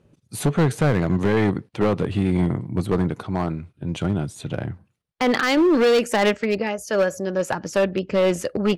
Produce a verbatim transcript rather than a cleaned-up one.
Super exciting. I'm very thrilled that he was willing to come on and join us today. And I'm really excited for you guys to listen to this episode because we